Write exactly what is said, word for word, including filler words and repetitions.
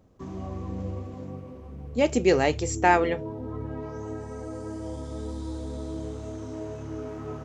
Я тебе лайки ставлю.